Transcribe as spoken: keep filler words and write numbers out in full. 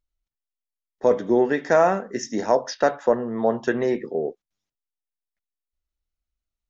Podgorica ist die Hauptstadt von Montenegro.